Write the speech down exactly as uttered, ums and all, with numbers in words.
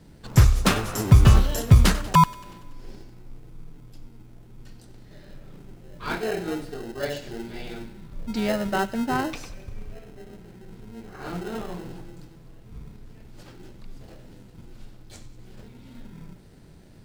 I gotta go to the restroom, ma'am. Do you have a bathroom pass? I don't know.